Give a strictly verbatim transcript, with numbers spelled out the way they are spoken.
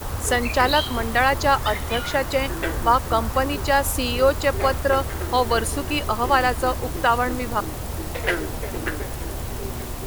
संचालक मंडळाच्या अध्यक्षाचें वा कंपनीच्या सीईओचें पत्र हो वर्सुकी अहवालाचो उक्तावण विभाग.